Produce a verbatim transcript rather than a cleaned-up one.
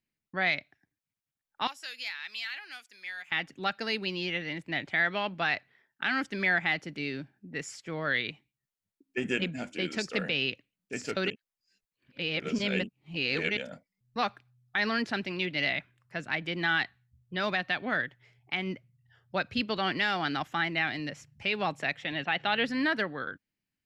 Right. Also, yeah, I mean, I don't know if the Mirror had to luckily, we needed an Isn't That Terrible, but I don't know if the Mirror had to do this story. They They didn't have to they do the took the story. bait. They took So did the Abe. It was Nim Abe. Abe, Abe, yeah. Look, I learned something new today because I did not know about that word. And what people don't know, and they'll find out in this paywalled section, is I thought there's another word